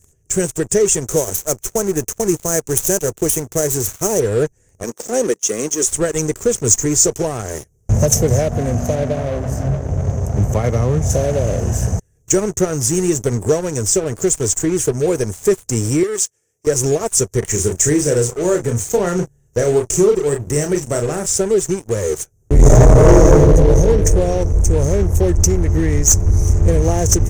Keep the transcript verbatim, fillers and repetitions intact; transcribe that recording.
Transportation costs, up twenty to twenty-five percent, are pushing prices higher, and climate change is threatening the Christmas tree supply. That's what happened in five hours. In five hours? Five hours. John Pranzini has been growing and selling Christmas trees for more than fifty years. He has lots of pictures of trees at his Oregon farm that were killed or damaged by last summer's heat wave. We had one hundred twelve to one hundred fourteen degrees, and it lasted